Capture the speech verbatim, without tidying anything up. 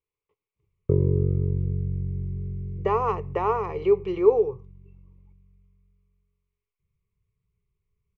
Да, да, люблю.